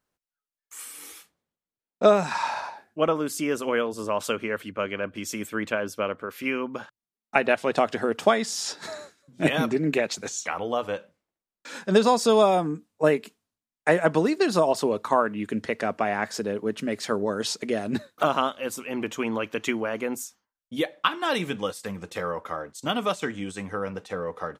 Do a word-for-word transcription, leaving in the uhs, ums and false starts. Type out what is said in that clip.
Uh, One of Lucia's oils is also here if you bug an N P C three times about a perfume. I definitely talked to her twice. Yeah, and didn't catch this. Gotta love it. And there's also, um, like, I, I believe there's also a card you can pick up by accident, which makes her worse again. Uh-huh. It's in between, like, the two wagons. Yeah, I'm not even listing the tarot cards. None of us are using her in the tarot card